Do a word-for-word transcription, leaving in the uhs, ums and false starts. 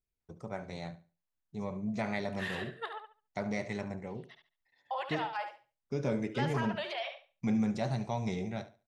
Được có bạn bè, nhưng mà lần này là mình rủ, bạn bè thì là mình rủ. Ủa cuối trời, cuối tuần thì kiểu là như sao mình nữa vậy? mình mình trở thành con nghiện rồi.